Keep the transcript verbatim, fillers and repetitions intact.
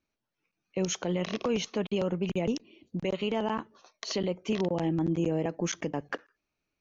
Euskal Herriko historia hurbilari begirada selektiboa eman dio erakusketak.